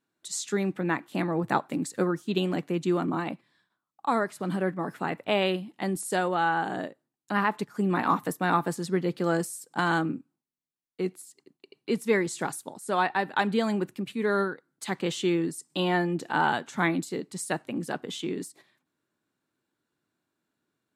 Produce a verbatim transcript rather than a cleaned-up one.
to stream from that camera without things overheating like they do on my R X one hundred Mark five A. And so uh, and I have to clean my office. My office is ridiculous. Um, it's it's very stressful. So I, I've, I'm dealing with computer tech issues and uh, trying to to set things up issues.